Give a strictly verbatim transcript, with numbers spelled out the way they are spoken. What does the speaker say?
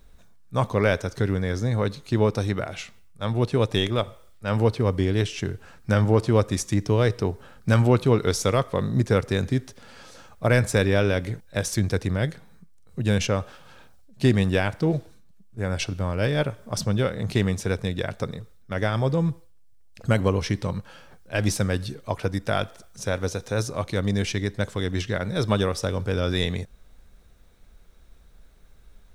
Na akkor lehetett körülnézni, hogy ki volt a hibás. Nem volt jó a tégla? Nem volt jó a béléscső? Nem volt jó a tisztítóajtó? Nem volt jól összerakva? Mi történt itt? A rendszer jelleg ezt szünteti meg, ugyanis a kéménygyártó, ilyen esetben a Leyer, azt mondja, én kéményt szeretnék gyártani. Megálmodom, megvalósítom, elviszem egy akkreditált szervezethez, aki a minőségét meg fogja vizsgálni. Ez Magyarországon például az é em i.